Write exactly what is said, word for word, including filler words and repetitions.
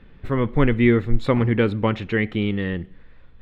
from a point of view from someone who does a bunch of drinking and